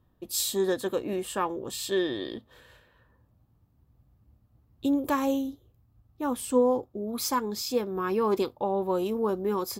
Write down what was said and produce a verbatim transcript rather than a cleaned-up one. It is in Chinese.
吃的这个预算，我是应该要说无上限吗？又有点 over， 因为我没有吃